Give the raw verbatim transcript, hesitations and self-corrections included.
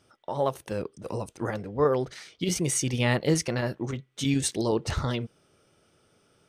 all of the all of the, around the world, using a C D N is gonna reduce load time